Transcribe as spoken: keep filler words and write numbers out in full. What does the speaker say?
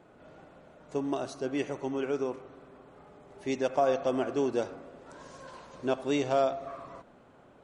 ثم أستبيحكم العذر في دقائق معدودة نقضيها